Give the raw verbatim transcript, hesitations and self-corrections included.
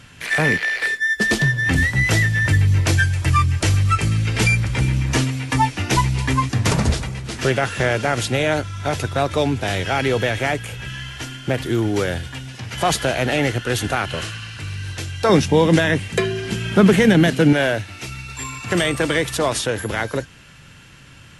Hey. Goeiedag, uh, dames en heren. Hartelijk welkom bij Radio Bergijk. Met uw uh, vaste en enige presentator, Toon Sporenberg. We beginnen met een uh, gemeentebericht zoals uh, gebruikelijk.